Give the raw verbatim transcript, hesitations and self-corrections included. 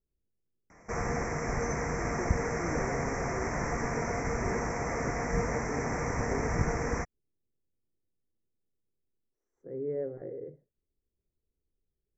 सही है भाई।